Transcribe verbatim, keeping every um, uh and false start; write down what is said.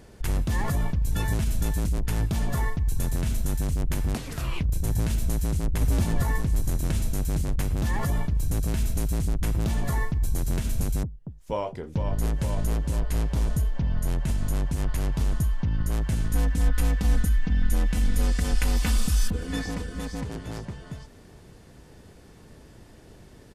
Fucking, fucking, fucking, fucking.